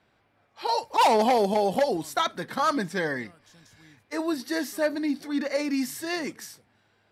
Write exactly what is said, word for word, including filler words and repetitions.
Ho, ho, ho, ho, ho. Stop the commentary. It was just seventy-three to eighty-six.